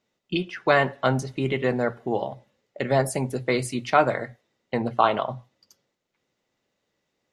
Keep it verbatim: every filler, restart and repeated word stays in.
Each went undefeated in their pool, advancing to face each other in the final.